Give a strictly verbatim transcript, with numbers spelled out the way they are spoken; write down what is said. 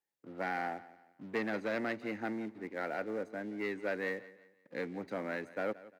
و به نظر من که همین قلعه رو اصلا یه ذره متمایزتر